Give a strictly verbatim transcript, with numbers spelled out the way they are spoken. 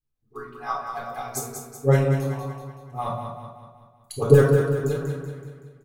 Breaking out peptides, right? Um, but they're, they're, they're, they're